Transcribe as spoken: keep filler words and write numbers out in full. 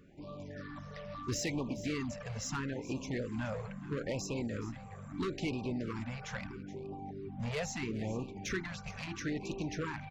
The signal begins in the sinoatrial node, or S A node, located in the right atrium. The S A node triggers the atria to contract,